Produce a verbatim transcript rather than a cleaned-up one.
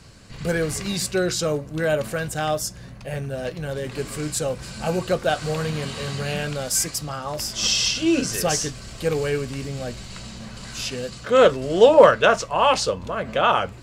but it was Easter, so we were at a friend's house, and uh, you know, they had good food. So I woke up that morning and, and ran uh, six miles. Jesus! So I could get away with eating like shit. Good Lord, that's awesome! My God.